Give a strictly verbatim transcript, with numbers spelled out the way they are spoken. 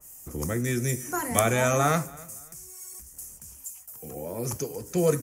Fogom megnézni. Barella. Ó, az Tor